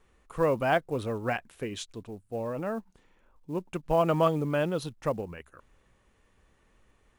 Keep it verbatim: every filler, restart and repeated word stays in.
Croback was a rat-faced little foreigner, looked upon among the men as a troublemaker.